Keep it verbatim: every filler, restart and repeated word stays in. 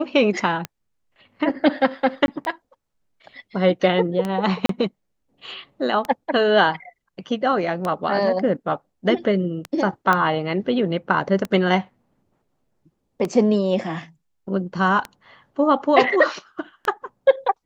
เพลงช้าไปกันย่าแล้วเธออ่ะคิดออกอย่างแบบว่าถ้าเกิดเออแบบได้เป็นสัตว์ป่าอย่างนั้นไปอยู่ในป่าเธอจะเป็นอะไรเป็นชะนีค่ะ มุนทะพวกพวกพวก